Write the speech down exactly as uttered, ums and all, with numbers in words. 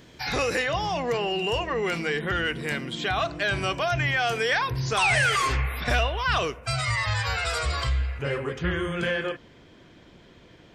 They all rolled over when they heard him shout, and the bunny on the outside fell out. There were two little